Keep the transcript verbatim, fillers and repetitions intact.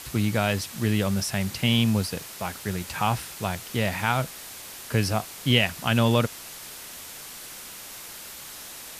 Were you guys really on the same team? Was it like really tough? Like, yeah, how? Because, uh, yeah, I know a lot of